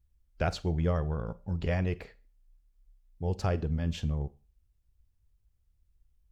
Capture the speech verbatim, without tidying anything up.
that's what we are. We're organic, multi-dimensional